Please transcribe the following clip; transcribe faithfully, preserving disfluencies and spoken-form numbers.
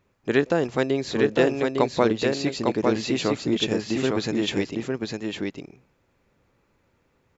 The data and findings were then compiled using six indicators, each of which has different percentage weighting. different percentage weighting.